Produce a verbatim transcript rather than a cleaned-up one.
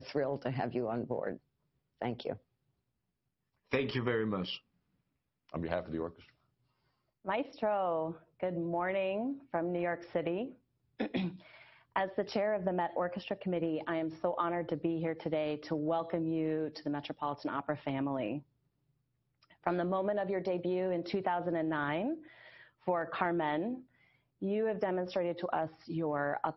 thrilled to have you on board. Thank you. Thank you very much. On behalf of the orchestra. Maestro, good morning from New York City. As the chair of the Met Orchestra Committee, I am so honored to be here today to welcome you to the Metropolitan Opera family. From the moment of your debut in two thousand nine for Carmen, you have demonstrated to us your